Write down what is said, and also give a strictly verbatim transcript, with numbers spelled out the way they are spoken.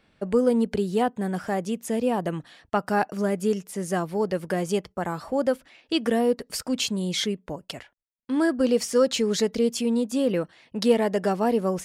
Было неприятно находиться рядом, пока владельцы заводов, газет, пароходов играют в скучнейший покер. Мы были в Сочи уже третью неделю. Гера договаривался